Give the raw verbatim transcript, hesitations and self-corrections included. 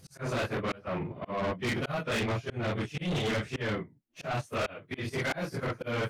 сказать об этом. Big Data и машинное обучение, и вообще часто пересекаются как-то